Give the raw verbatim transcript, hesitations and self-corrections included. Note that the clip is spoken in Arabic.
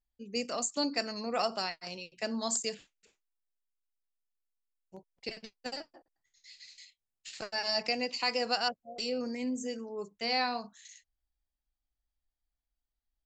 البيت اصلا كان النور قطع، يعني كان مصيف وكده. فكانت حاجة بقى ايه، وننزل وبتاع.